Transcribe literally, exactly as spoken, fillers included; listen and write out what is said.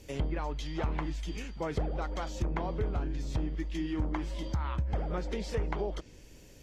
em grau de arrisque. Boys da classe nobre lá de Civic e whisky. Ah, nós tem seis bocas.